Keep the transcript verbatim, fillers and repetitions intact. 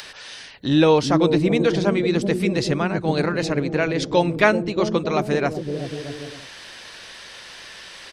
Los acontecimientos que se han vivido este fin de semana, con errores arbitrales, con cánticos contra la Federación...